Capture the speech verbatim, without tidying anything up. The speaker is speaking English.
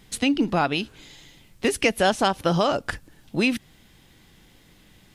Thinking, Bobby, this gets us off the hook. We've